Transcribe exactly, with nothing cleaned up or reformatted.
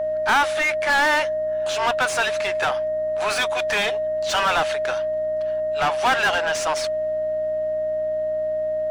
Africa, je m'appelle Salif Keita. Vous écoutez Channel Africa, la voix de la Renaissance.